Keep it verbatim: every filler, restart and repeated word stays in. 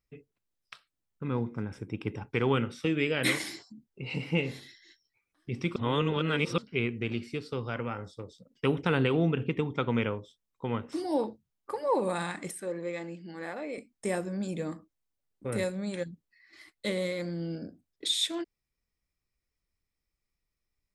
No me gustan las etiquetas, pero bueno, soy vegano y estoy con unos eh, deliciosos garbanzos. ¿Te gustan las legumbres? ¿Qué te gusta comer a vos? ¿Cómo es? ¿Cómo, cómo va eso del veganismo? La verdad que te admiro, te Bueno, admiro. Em, yo